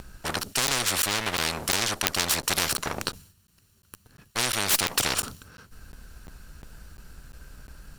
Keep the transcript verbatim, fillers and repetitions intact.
voor de talloze vormen waarin deze potentie terechtkomt. Even een stap terug.